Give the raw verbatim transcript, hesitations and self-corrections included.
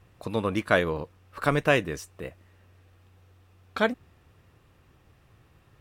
ことの理解を深めたいですって。仮